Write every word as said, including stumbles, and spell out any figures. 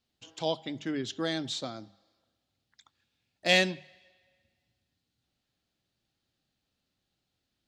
talking to his grandson. And